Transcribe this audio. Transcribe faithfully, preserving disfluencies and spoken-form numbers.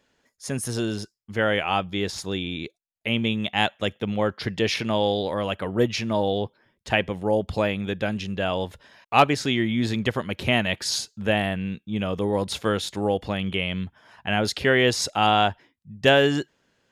since this is very obviously aiming at like the more traditional or like original type of role playing, the Dungeon Delve, obviously you're using different mechanics than, you know, the world's first role playing game. And I was curious, uh, does